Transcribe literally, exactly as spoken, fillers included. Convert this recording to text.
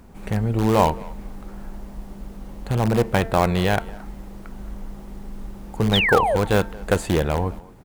แกไม่รู้หรอกถ้าเราไม่ได้ไปตอนนี้คุณไมโกะเขาจะเกษียณแล้ว